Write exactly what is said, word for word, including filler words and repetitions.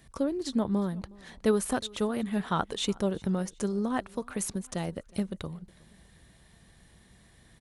Clorinda did not mind. There was such joy in her heart that she thought it the most delightful Christmas day that ever dawned.